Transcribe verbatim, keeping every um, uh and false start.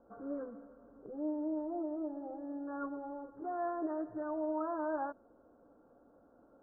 إنه كان توابا.